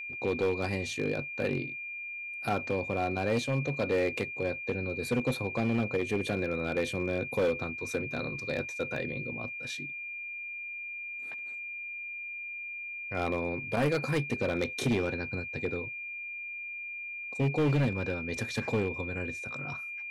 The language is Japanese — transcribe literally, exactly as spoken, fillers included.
こう動画編集やったり、あと、ほら、ナレーションとかで結構やってるので、それこそ他のなんか YouTube チャンネルのナレーションの声を担当するみたいなのとかやってたタイミングもあったし、あの、大学入ってからめっきり言われなくなったけど、高校ぐらいまではめちゃくちゃ声を褒められてたから、